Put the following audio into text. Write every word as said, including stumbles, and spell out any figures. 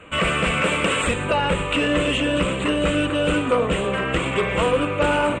C'est pas que je te demande de prendre part